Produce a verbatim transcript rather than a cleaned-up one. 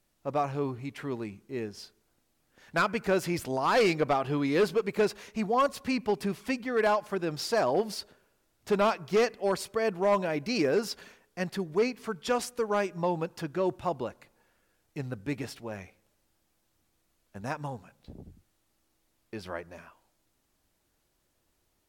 about who he truly is. Not because he's lying about who he is, but because he wants people to figure it out for themselves, to not get or spread wrong ideas, and to wait for just the right moment to go public in the biggest way. And that moment is right now.